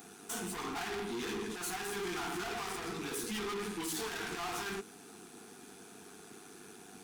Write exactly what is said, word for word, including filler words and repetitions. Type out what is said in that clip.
von einem gehen. Das heißt, wenn wir nach Wertwasser investieren, muss vorher klar sein,